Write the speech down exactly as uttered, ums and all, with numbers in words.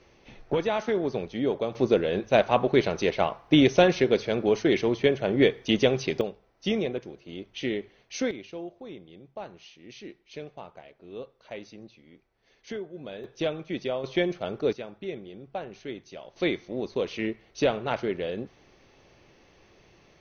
国家税务总局有关负责人在发布会上介绍，第三十个全国税收宣传月即将启动。今年的主题是税收惠民办实事，深化改革开新局。税务部门将聚焦宣传各项便民办税缴费服务措施，向纳税人